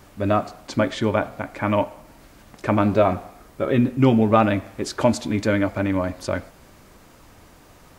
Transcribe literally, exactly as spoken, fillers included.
the nut to make sure that that cannot come undone. But in normal running, it's constantly doing up anyway. So